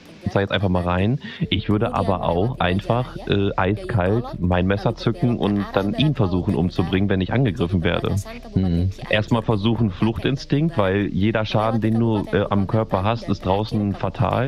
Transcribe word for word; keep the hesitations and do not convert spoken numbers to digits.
da jetzt einfach mal rein. Ich würde aber auch einfach äh, eiskalt mein Messer zücken und dann ihn versuchen umzubringen, wenn ich angegriffen werde. Hm. Erstmal versuchen Fluchtinstinkt, weil jeder Schaden, den du äh, am Körper hast, ist draußen fatal.